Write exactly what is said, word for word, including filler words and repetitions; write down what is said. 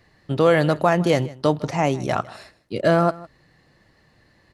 很多人的观点都不太一样。也呃，